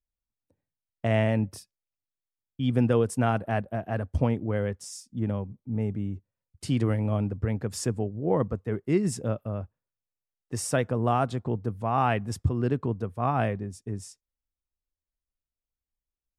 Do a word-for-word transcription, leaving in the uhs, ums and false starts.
And even though it's not at at a point where it's, you know, maybe teetering on the brink of civil war, but there is a, a this psychological divide, this political divide is is